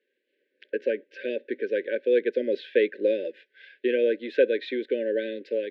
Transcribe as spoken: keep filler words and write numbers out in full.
it's like tough because like I feel like it's almost fake love. You know, like you said, like she was going around to like